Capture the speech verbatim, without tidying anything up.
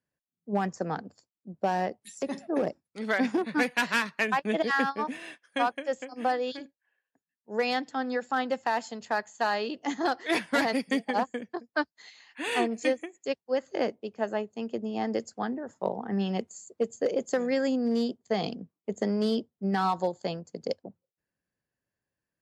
once a month, but stick to it. Right. Write it out, talk to somebody, rant on your Find a Fashion Truck site, and, uh, and just stick with it, because I think in the end it's wonderful. I mean, it's it's it's a really neat thing. It's a neat, novel thing to do.